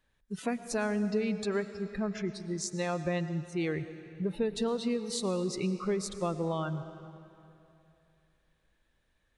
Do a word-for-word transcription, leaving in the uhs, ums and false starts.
The facts are indeed directly contrary to this now abandoned theory. The fertility of the soil is increased by the lime.